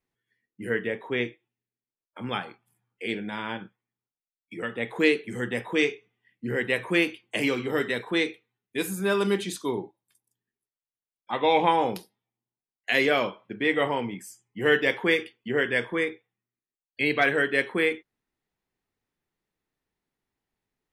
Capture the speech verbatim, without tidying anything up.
You heard that quick? I'm like eight or nine. You heard that quick? You heard that quick? You heard that quick? Hey, yo, you heard that quick? This is in elementary school. I go home. Hey, yo, the bigger homies. You heard that quick? You heard that quick? Anybody heard that quick?